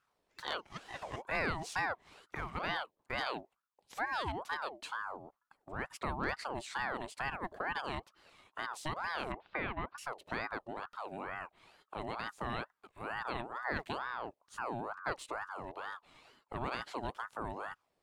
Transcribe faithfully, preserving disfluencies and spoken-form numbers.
The original show instead of recording it, and so I subscribed to my power, and when I thought, rather work out, so much better, and when I was looking for work,